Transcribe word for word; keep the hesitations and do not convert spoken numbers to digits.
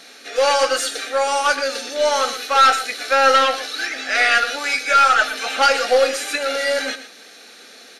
Well, this frog is one feisty fellow, and we gotta hoist him in.